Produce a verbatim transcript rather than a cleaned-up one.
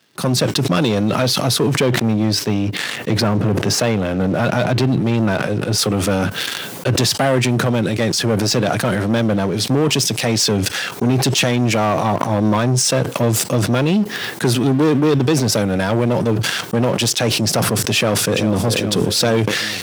concept of money. And I, I sort of jokingly use the example of the sailor, and I, I didn't mean that as sort of a, a disparaging comment against whoever said it. I can't even remember now. It was more just a case of we need to change our, our, our mindset of, of money, because we're, we're the business owner now. We're not the we're not just taking stuff off the shelf in the hospital. So